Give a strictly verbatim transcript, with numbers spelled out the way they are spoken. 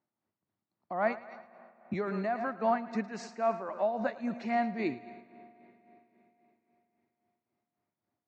All right? You're never going to discover all that you can be